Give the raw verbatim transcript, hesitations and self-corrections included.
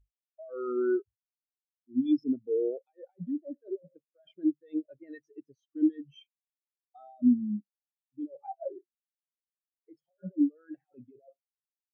are reasonable. I, I do think that like the freshman thing, again, it's it's a scrimmage. Um, you know, I, it's hard to learn how to get up